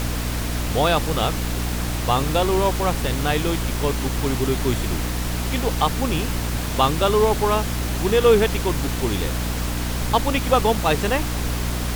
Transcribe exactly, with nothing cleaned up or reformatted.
মই আপোনাক বাংগালোৰৰ পৰা চেন্নাইলৈ টিকট বুক কৰিবলৈ কৈছিলোঁ কিন্তু আপুনি বাংগালোৰৰ পৰা পুনেলৈহে টিকট বুক কৰিলে। আপুনি কিবা গম পাইছেনে?